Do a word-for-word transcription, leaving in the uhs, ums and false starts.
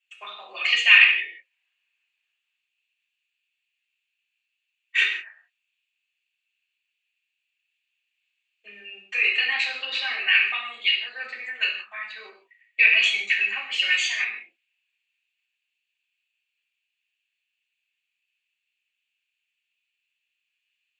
我好老是下雨。嗯，对，但他说都算南方一点，他说这边冷的话就因为还行，可能他不喜欢下雨。